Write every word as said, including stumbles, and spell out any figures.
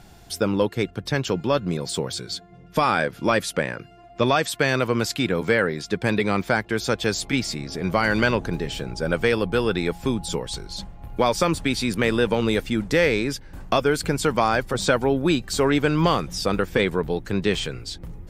helps them locate potential blood meal sources. five. Lifespan. The lifespan of a mosquito varies depending on factors such as species, environmental conditions, and availability of food sources. While some species may live only a few days, others can survive for several weeks or even months under favorable conditions.